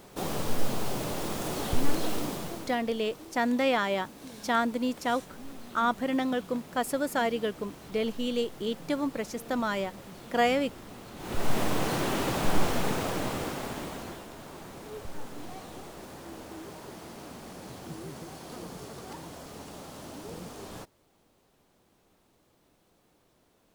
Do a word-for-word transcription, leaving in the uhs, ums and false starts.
നൂറ്റാണ്ടിലെ ചന്തയായ ചാന്ദ്നി ചൗക്ക് ആഭരണങ്ങൾക്കും കസവ് സാരികൾക്കും ഡൽഹിയിലെ ഏറ്റവും പ്രശസ്തമായ ക്രയവി